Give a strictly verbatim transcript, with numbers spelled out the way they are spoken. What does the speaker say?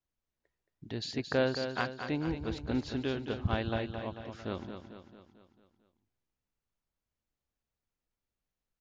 Jessica's acting was considered the highlight of the film.